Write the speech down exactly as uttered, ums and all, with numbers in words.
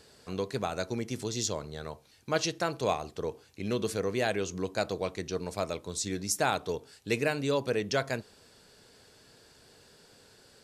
che vada come i tifosi sognano. Ma c'è tanto altro: il nodo ferroviario sbloccato qualche giorno fa dal Consiglio di Stato, le grandi opere già cantiere